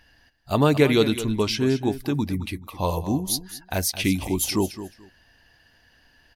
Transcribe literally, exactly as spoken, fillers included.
اما اگر یادتون باشه گفته بودیم که کاووس از کیخسرو